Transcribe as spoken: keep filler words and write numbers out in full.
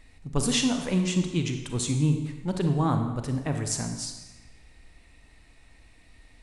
The position of ancient Egypt was unique, not in one, but in every sense.